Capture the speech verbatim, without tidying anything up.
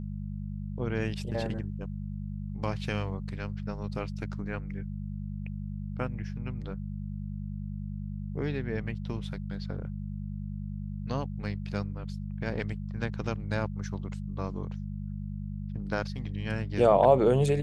Oraya işte şey Yani gideceğim. Bahçeme bakacağım falan, o tarz takılacağım diyor. Ben düşündüm de öyle bir emekli olsak mesela ne yapmayı planlarsın? Veya emekliliğine kadar ne yapmış olursun daha doğrusu? Şimdi dersin ki dünyaya ya gezdim. abi öncelikle